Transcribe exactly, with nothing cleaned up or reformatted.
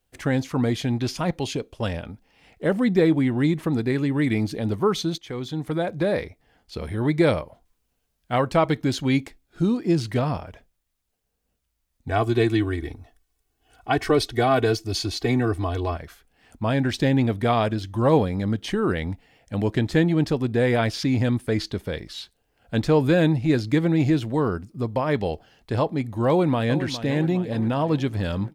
Transformation Discipleship Plan. Every day we read from the daily readings and the verses chosen for that day. So here we go. Our topic this week, who is God? Now the daily reading. I trust God as the sustainer of my life. My understanding of God is growing and maturing and will continue until the day I see Him face to face. Until then, He has given me His Word, the Bible, to help me grow in my understanding and knowledge of Him